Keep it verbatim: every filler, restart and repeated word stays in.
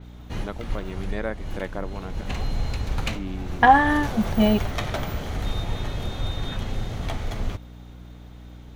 una compañía minera que extrae carbón acá. Y... Ah, ok.